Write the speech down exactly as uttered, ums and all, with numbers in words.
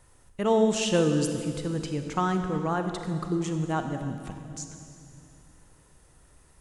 It all shows the futility of trying to arrive at a conclusion without evident facts.